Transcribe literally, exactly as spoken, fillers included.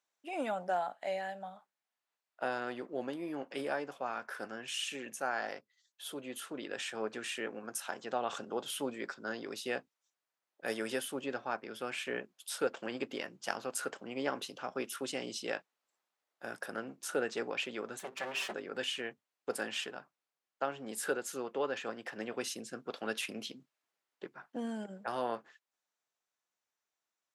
运用的 A I 吗？呃，有我们运用 A I 的话，可能是在数据处理的时候，就是我们采集到了很多的数据，可能有一些，呃，有一些数据的话，比如说是测同一个点，假如说测同一个样品，它会出现一些，呃，可能测的结果是有的是真实的，有的是不真实的。当时你测的次数多的时候，你可能就会形成不同的群体，对吧？嗯然后